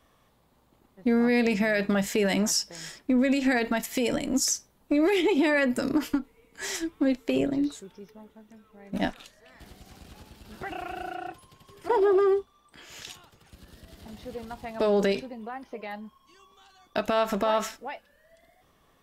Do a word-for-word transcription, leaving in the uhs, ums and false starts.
You really hurt my feelings. You really hurt my feelings. You really hurt them. My feelings. Yeah. I'm shooting nothing. I'm shooting blanks again. Above, above. Wait, wait.